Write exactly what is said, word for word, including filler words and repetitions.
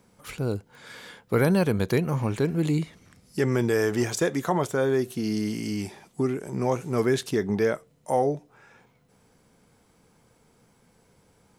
flade. Hvordan er det med den, og holde den ved lige? Jamen, øh, vi, har stadig, vi kommer stadigvæk i, i Nord, Nordvestkirken der, og